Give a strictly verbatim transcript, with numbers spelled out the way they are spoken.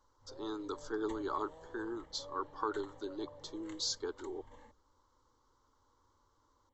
and The Fairly Odd Parents are part of the Nicktoons schedule.